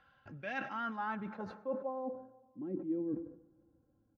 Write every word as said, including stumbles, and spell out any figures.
Bet online because football might be over.